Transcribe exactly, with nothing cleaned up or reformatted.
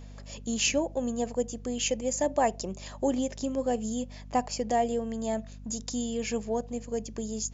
И еще у меня вроде бы еще две собаки, улитки, муравьи, так все далее у меня, дикие животные вроде бы есть.